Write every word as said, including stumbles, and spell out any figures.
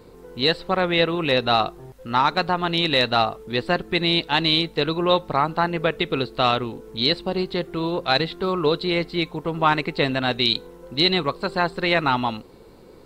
ఈశ్వరవేరు లేదా నాగధమని లేదా విసర్పిని అని తెలుగులో ప్రాంతాన్ని బట్టి పిలుస్తారు. ఈశ్వరి చెట్టు అరిస్టోలోచియేసి కుటుంబానికి చెందినది. దీని వృక్షశాస్త్రీయ నామం